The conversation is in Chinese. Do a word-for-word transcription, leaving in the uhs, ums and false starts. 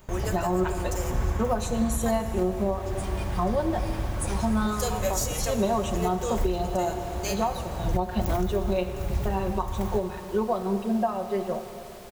然后如果是一些比如说常温的，然后呢保质期没有什么特别的要求的，我可能就会在网上购买。如果能蹲到这种